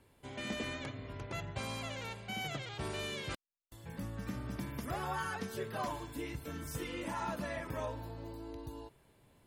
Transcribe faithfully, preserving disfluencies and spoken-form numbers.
Throw out your gold teeth and see how they roll.